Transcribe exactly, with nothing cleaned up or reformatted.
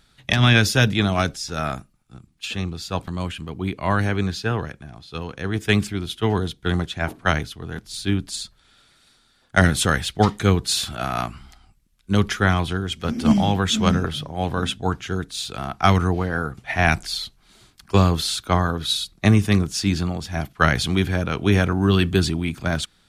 And like I said, you know, it's uh, shameless self-promotion, but we are having a sale right now. So everything through the store is pretty much half price, whether it's suits, or sorry, sport coats, uh, no trousers, but uh, all of our sweaters, all of our sport shirts, uh, outerwear, hats, gloves, scarves, anything that's seasonal is half price. And we've had a we had a really busy week last week.